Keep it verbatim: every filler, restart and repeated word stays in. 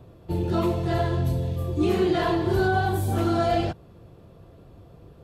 công tâm như là mưa rơi.